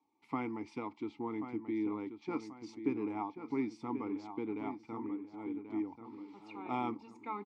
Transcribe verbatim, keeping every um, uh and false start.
find myself just wanting to be like, just spit it out. Please, somebody spit it out. Tell me how you feel. That's right. Um, just go